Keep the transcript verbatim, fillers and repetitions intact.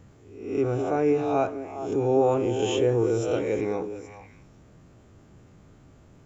It must find hard to hold on if the shareholders start getting out.